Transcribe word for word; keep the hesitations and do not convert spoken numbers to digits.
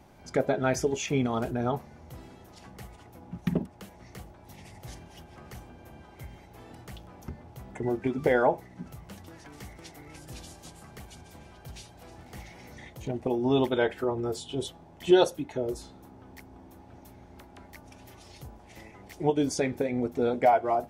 It's got that nice little sheen on it now. We'll do the barrel. I'm going to put a little bit extra on this just, just because. We'll do the same thing with the guide rod.